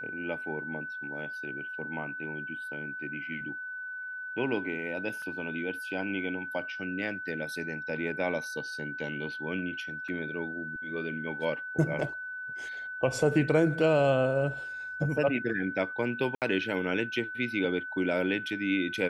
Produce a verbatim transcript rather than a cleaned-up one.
la forma, insomma, essere performante, come giustamente dici tu. Solo che adesso sono diversi anni che non faccio niente e la sedentarietà la sto sentendo su ogni centimetro cubico del mio corpo. Passati trenta... Passati trenta, a quanto pare c'è una legge fisica per cui la legge di, cioè